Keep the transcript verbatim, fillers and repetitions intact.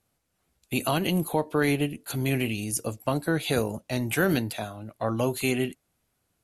The unincorporated communities of Bunker Hill and Germantown are located